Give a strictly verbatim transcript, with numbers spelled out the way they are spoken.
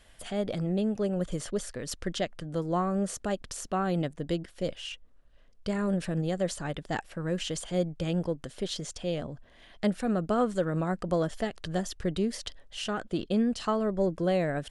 His head and mingling with his whiskers projected the long, spiked spine of the big fish. Down from the other side of that ferocious head dangled the fish's tail, and from above the remarkable effect thus produced shot the intolerable glare of